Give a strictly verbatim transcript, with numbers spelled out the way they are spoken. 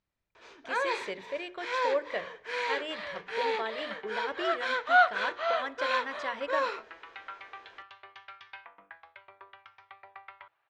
किसी सिरफिरे को छोड़कर हरे धब्बों वाली गुलाबी रंग की कार कौन चलाना चाहेगा?